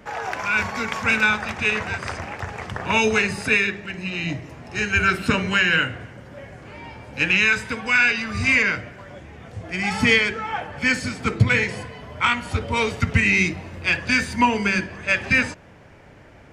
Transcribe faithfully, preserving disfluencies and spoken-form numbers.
My good friend Alfie Davis always said when he ended up somewhere, and they asked him, why are you here? And he said, this is the place I'm supposed to be at this moment, at this